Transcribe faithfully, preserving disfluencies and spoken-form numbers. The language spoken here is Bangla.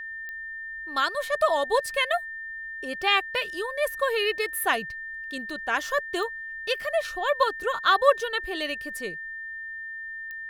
মানুষ এত অবুঝ কেন? এটা একটা ইউনেস্কো হেরিটেজ সাইট কিন্তু তা সত্ত্বেও এখানে সর্বত্র আবর্জনা ফেলে রেখেছে।